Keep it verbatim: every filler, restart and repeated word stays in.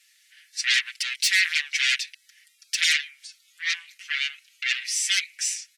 So you would do two hundred times one point oh six.